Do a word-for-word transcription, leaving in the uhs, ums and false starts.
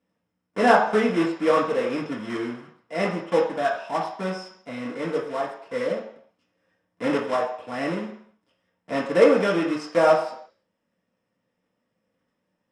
In our previous Beyond Today interview, Andrew talked about hospice and end-of-life care, end-of-life planning, and today we're going to discuss